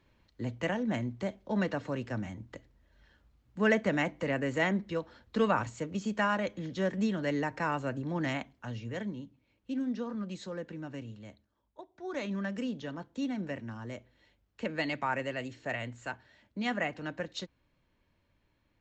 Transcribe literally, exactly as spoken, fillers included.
letteralmente o metaforicamente. Volete mettere, ad esempio, trovarsi a visitare il giardino della casa di Monet a Giverny in un giorno di sole primaverile, oppure in una grigia mattina invernale. Che ve ne pare della differenza? Ne avrete una percezione